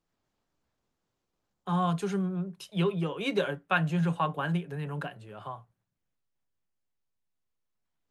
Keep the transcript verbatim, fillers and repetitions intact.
哦，就是嗯有有一点儿半军事化管理的那种感觉哈。